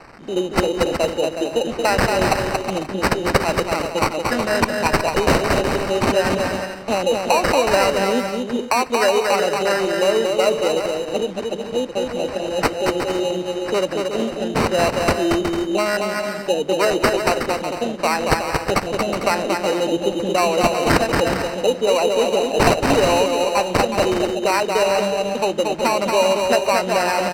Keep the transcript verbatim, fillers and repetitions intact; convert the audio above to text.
And it also allowed me to operate on a very low budget. I didn't have to pay for it, sort of an instance that to learn the, the ropes of how to set my thing file. Set my thing file for maybe fifteen dollars a session. They feel like they get a deal, having somebody guide them, hold them accountable, check on them.